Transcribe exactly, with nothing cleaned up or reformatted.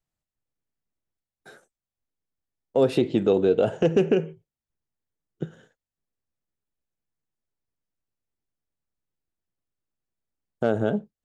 O şekilde oluyor da. Hı hı.